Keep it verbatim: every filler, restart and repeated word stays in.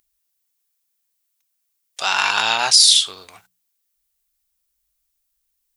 Paso.